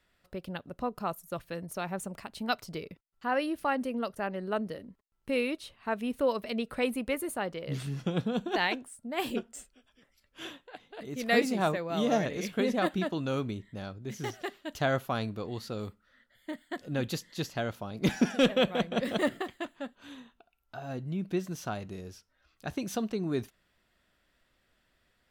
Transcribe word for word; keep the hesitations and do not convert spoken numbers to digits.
picking up the podcast as often, so I have some catching up to do. How are you finding lockdown in London? Pooj, have you thought of any crazy business ideas? Thanks, Nate. It's he knows you how, so well. Yeah, already. It's crazy how people know me now. This is terrifying, but also no, just just terrifying. Just terrifying. uh, new business ideas. I think something with